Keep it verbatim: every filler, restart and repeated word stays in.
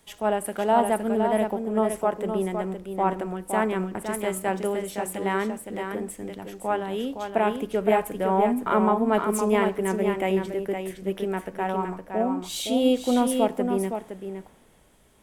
Școala Săcălazi, având în vedere că o cunosc foarte bine de foarte mulți ani, acesta este al douăzeci și șaselea an de când sunt la școală aici, practic e o viață de om. Am avut mai puțini ani când am venit aici decât vechimea pe care o am acum și cunosc foarte bine